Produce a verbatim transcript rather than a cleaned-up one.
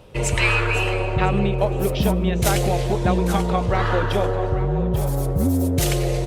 How many up look shot me aside, can't put that we can't come round for a joke.